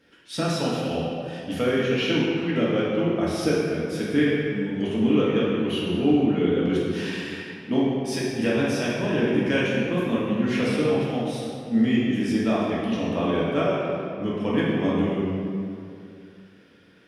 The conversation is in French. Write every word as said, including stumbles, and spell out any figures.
cinq cents francs. Il fallait chercher au plus d'un bateau à sept. C'était grosso modo la guerre du Kosovo ou le, la Bosnie. Donc, il y a vingt-cinq ans, il y avait des kalachnikovs dans le milieu chasseur en France. Mais les énarques à qui j'en parlais à table me prenaient pour un neveu.